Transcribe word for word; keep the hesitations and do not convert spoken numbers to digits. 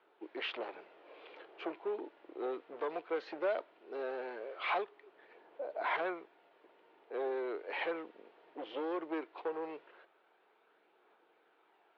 bu ishlarni. Chunki e, demokrasiyada e, xalq her e, her zo'r bir qonun